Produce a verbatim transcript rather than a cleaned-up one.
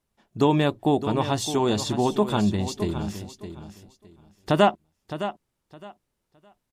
動脈硬化の発症や死亡と関連しています。ただ、